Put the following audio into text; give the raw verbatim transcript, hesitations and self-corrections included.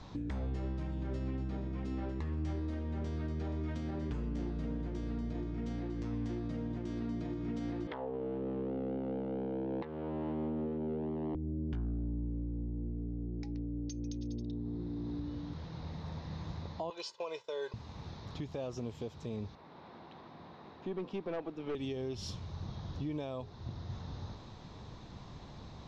August twenty-third, two thousand fifteen. If you've been keeping up with the videos, you know